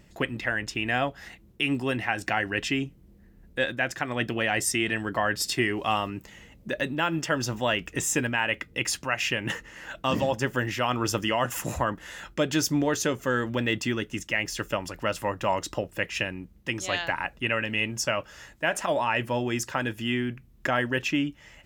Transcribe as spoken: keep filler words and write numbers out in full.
Quentin Tarantino. England has Guy Ritchie. Uh, that's kind of like the way I see it in regards to, um, th- not in terms of like a cinematic expression of all different genres of the art form, but just more so for when they do like these gangster films like Reservoir Dogs, Pulp Fiction, things yeah. like that. You know what I mean? So that's how I've always kind of viewed Guy Ritchie.